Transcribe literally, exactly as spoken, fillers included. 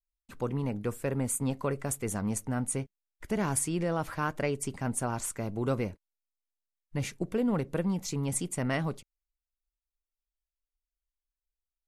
podmínek do firmy s několika sty zaměstnanci, která sídlila v chátrající kancelářské budově. Než uplynuly první tři měsíce mého